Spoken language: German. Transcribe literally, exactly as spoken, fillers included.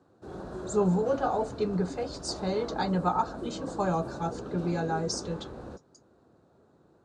So wurde auf dem Gefechtsfeld eine beachtliche Feuerkraft gewährleistet.